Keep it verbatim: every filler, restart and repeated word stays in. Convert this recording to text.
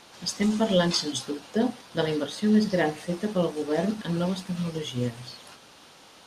Estem parlant sens dubte de la inversió més gran feta pel govern en noves tecnologies.